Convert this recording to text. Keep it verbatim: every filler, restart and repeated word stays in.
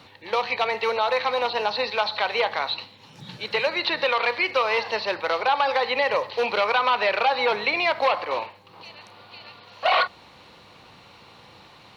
Lógicamente una oreja menos en las islas cardíacas. Y te lo he dicho y te lo repito, este es el programa El Gallinero, un programa de Radio Línea cuatro.